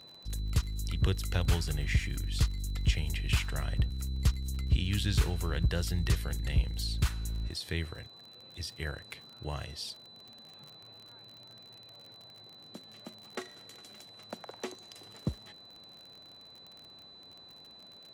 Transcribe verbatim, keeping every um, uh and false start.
He puts pebbles in his shoes to change his stride. He uses over a dozen different names. His favorite is Eric Wise.